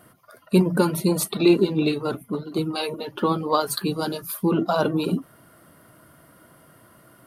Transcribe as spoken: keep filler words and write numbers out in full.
Inconsistently in Liverpool, the magnetron was given a full army.